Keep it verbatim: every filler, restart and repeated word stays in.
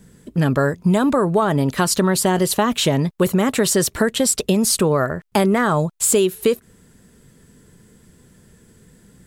Number, number one in customer satisfaction with mattresses purchased in-store. And now, save fifty